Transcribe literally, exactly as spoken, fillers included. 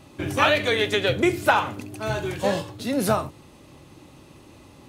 아니 그 저 저 밉상. 하나 둘 셋. 어, 진상.